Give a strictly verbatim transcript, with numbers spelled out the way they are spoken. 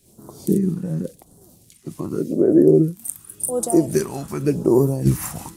सही हो रहा है. The concert ready हो रहा है. हो जाएगा. If they open the door, I'll fall.